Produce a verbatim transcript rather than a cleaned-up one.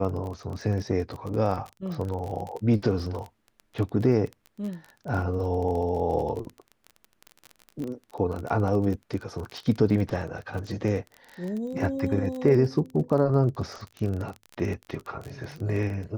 あの、その先生とかが、うんそのビートルズの曲で、うんあのうこうなんだ、穴埋めっていうか、その聞き取りみたいな感じでやってくれて、で、おーそこからなんか好きになってっていう感じですね。